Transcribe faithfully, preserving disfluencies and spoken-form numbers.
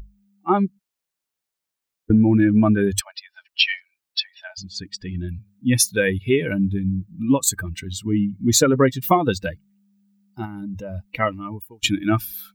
I'm the morning of Monday the twentieth of June two thousand sixteen, and yesterday here and in lots of countries we, we celebrated Father's Day. And uh, Karen and I were fortunate enough